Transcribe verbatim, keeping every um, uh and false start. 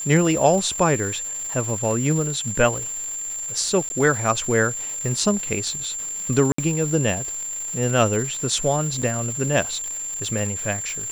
Nearly all spiders have a voluminous belly, a silk warehouse where, in some cases, the rigging of the net, in others, the swan's down of the nest, is manufactured.